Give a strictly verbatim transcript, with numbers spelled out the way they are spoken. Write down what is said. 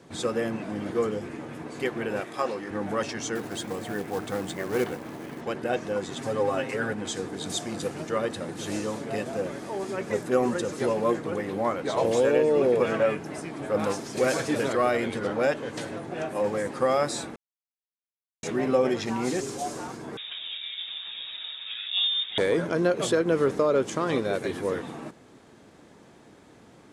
So then when you go to get rid of that puddle, you're going to brush your surface about three or four times to get rid of it. What that does is put a lot of air in the surface and speeds up the dry time, so you don't get the, the film to flow out the way you want it. So instead of you put it out from the wet to the dry into the wet, all the way across. Reload as you need it. Okay, I ne- see, I've never thought of trying that before.